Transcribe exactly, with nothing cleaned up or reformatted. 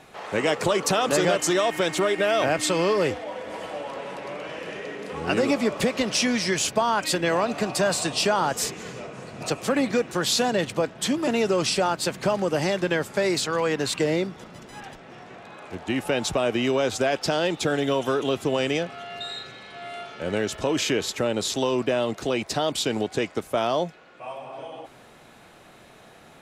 They got Klay Thompson. Got, that's the offense right now. Absolutely. I think if you pick and choose your spots and they're uncontested shots, it's a pretty good percentage, but too many of those shots have come with a hand in their face early in this game. Good defense by the U S that time, turning over Lithuania. And there's Pocius trying to slow down Klay Thompson. Will take the foul.